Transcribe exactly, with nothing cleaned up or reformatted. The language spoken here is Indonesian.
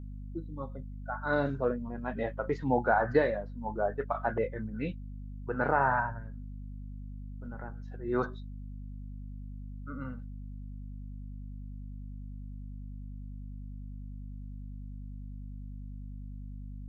itu cuma pencitraan kalau yang lain-lain ya. Tapi semoga aja ya, semoga aja Pak K D M ini beneran, beneran serius. Mm-mm.